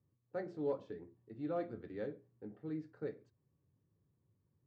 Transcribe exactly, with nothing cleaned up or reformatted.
Thanks for watching. If you like the video, then please click